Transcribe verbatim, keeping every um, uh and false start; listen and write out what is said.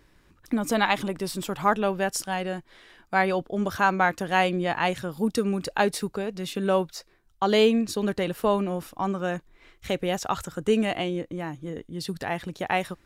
En dat zijn eigenlijk dus een soort hardloopwedstrijden waar je op onbegaanbaar terrein je eigen route moet uitzoeken. Dus je loopt alleen, zonder telefoon of andere G P S-achtige dingen. En je, ja, je, je zoekt eigenlijk je eigen